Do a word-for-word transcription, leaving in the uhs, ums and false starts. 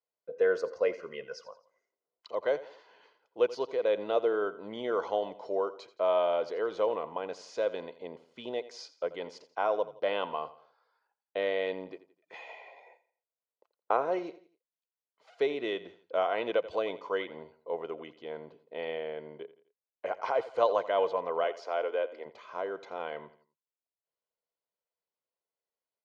But there's a play for me in this one. Okay. Let's look at another near home court. Uh, Arizona minus seven in Phoenix against Alabama. And I faded, uh, I ended up playing Creighton over the weekend, and I felt like I was on the right side of that the entire time.